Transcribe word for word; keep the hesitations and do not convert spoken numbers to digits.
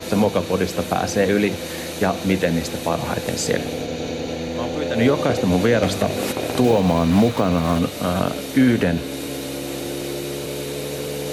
Se Mokapodista pääsee yli ja miten niistä parhaiten selviää. Mä oon pyytänyt jokaista mun vierasta tuomaan mukanaan äh, yhden